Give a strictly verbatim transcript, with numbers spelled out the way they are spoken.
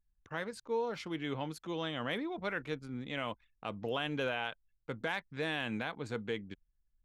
private school, or should we do homeschooling, or maybe we'll put our kids in, you know, a blend of that. But back then, that was a big